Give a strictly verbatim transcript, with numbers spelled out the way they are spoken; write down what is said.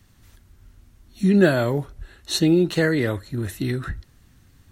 You know, singing karaoke with you.